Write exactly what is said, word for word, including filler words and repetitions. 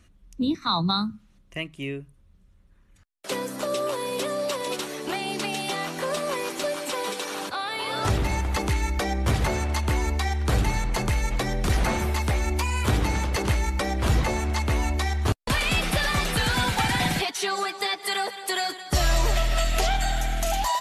你好吗 ？Thank you.